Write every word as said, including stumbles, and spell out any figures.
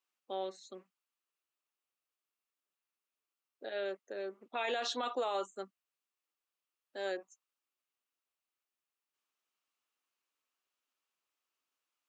Olsun. Evet, evet. Paylaşmak lazım. Evet.